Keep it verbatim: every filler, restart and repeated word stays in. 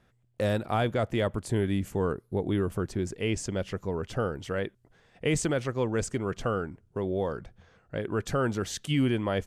And I've got the opportunity for what we refer to as asymmetrical returns, right? Asymmetrical risk and return reward, right? Returns are skewed in my